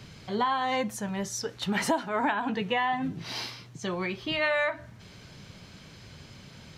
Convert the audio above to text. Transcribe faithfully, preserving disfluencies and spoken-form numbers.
I lied, so I'm gonna switch myself around again. So we're here.